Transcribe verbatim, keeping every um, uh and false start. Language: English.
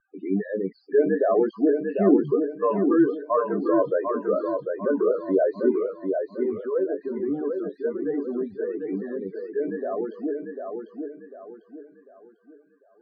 and extended hours with hours from First Arkansas Bank and Trust. Member F D I C. Enjoy the convenience of seven days a week banking and extended hours with hours with hours with hours with.